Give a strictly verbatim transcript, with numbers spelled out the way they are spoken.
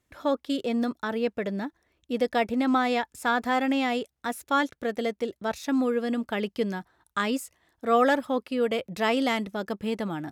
Hockey എന്നും അറിയപ്പെടുന്ന ഇത് കഠിനമായ, സാധാരണയായി അസ്ഫാൽറ്റ് പ്രതലത്തിൽ വർഷം മുഴുവനും കളിക്കുന്ന ഐസ്, റോളർ ഹോക്കിയുടെ ഡ്രൈ ലാൻഡ് വകഭേദമാണ്.